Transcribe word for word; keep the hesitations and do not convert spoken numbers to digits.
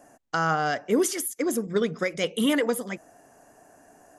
uh, it was just, it was a really great day. And it wasn't like